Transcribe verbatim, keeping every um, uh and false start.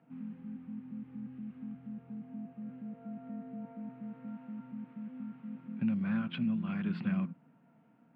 And imagine the light is now